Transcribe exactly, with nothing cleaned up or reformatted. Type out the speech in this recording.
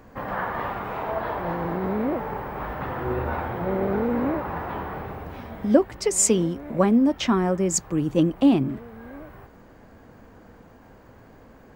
Look to see when the child is breathing in.